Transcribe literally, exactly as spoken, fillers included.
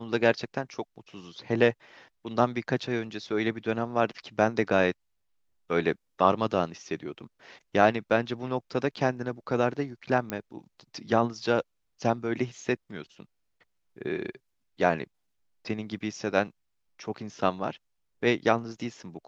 konuda gerçekten çok mutsuzuz. Hele bundan birkaç ay öncesi öyle bir dönem vardı ki ben de gayet böyle darmadağın hissediyordum. Yani bence bu noktada kendine bu kadar da yüklenme. Bu t- t- yalnızca sen böyle hissetmiyorsun. Ee, yani senin gibi hisseden çok insan var ve yalnız değilsin bu